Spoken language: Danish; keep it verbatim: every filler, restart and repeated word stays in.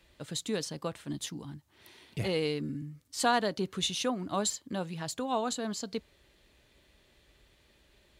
og forstyrrelser er godt for naturen. Ja. Øhm, så er der deposition også, når vi har store oversvømmelser, det